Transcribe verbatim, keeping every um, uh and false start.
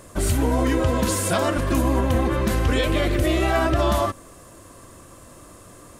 Свою сорту, при